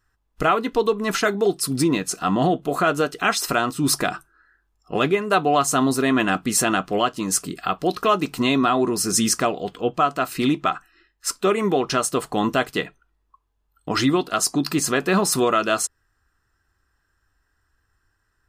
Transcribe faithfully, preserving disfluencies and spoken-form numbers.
Pravdepodobne však bol cudzinec a mohol pochádzať až z Francúzska. Legenda bola samozrejme napísaná po latinsky a podklady k nej Maurus získal od opáta Filipa, s ktorým bol často v kontakte. O život a skutky svätého Svorada